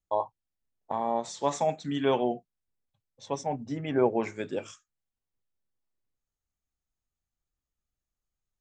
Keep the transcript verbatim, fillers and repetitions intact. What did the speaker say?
À soixante mille euros. Soixante-dix mille euros, je veux dire.